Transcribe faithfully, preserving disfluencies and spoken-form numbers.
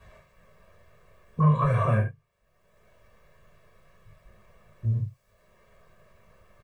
あ、はいはい。うん